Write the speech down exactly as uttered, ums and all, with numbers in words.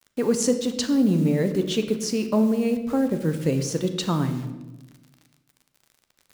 It was such a tiny mirror that she could see only a part of her face at a time.